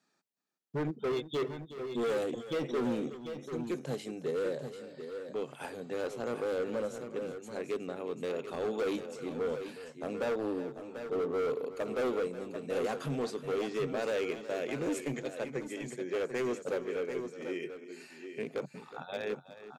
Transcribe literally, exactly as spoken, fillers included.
그러니까 이게, 예, 이게 좀 성격 탓인데, 뭐, 아유, 내가 살아봐야 얼마나 살겠나, 살겠나 하고 내가 가오가 있지, 뭐, 강다구, 뭐, 강다구가 있는데 내가 약한 모습 보이지 말아야겠다, 이런 생각 같은 게 있어요. 제가 대구 사람이라 그러지. 그러니까, 아유,